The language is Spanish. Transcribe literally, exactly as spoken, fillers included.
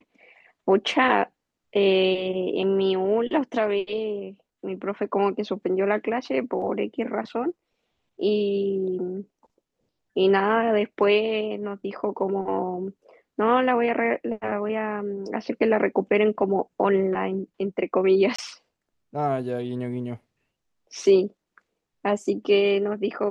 Pucha, eh, en mi U la otra vez mi profe como que suspendió la clase por X razón y, y nada, después nos dijo como, no, la voy a, re- la voy a mm, hacer que la recuperen como online, entre comillas. Ah, ya, guiño, guiño. Sí, así que nos dijo